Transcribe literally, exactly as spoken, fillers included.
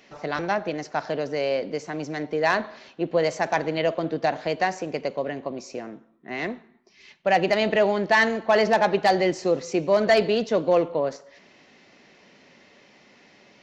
Zelanda, tienes cajeros de, de esa misma entidad y puedes sacar dinero con tu tarjeta sin que te cobren comisión, ¿eh? Por aquí también preguntan cuál es la capital del surf, si Bondi Beach o Gold Coast.